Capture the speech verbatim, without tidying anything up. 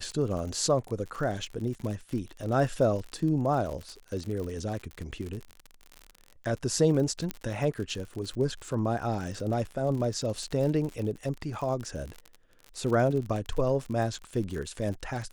stood on sunk with a crash beneath my feet, and I fell two miles, as nearly as I could compute it. At the same instant, the handkerchief was whisked from my eyes, and I found myself standing in an empty hogshead, surrounded by twelve masked figures, fantastic